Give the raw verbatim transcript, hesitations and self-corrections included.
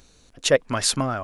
I checked my smile.